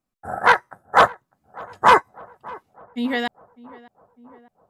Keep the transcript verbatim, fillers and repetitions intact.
Can you hear that? Can you hear that? Can you hear that?